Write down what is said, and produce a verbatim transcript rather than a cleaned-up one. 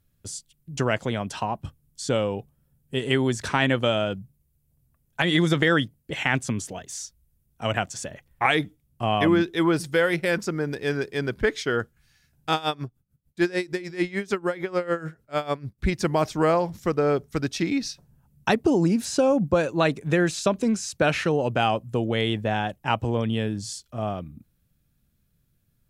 directly on top. So it, it was kind of a, I mean, it was a very handsome slice, I would have to say. I, um, it was, it was very handsome in the, in the, in the picture. Um, do they, they, they use a regular, um, pizza mozzarella for the, for the cheese? I believe so, but like there's something special about the way that Apollonia's, um,